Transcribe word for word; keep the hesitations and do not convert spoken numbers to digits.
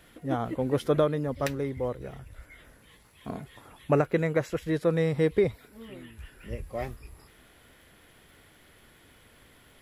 Yan, kung gusto daw ninyo pang labor, yan. Oh. Malaki na yung gastos dito ni Happy. Hmm. Yeah, kuhan.